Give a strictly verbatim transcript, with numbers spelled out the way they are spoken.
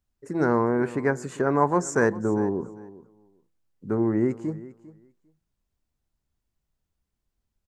Não, eu cheguei a assistir a nova série do, do Rick.